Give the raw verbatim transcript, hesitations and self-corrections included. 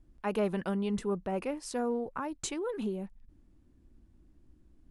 I gave an onion to a beggar, so I too am here.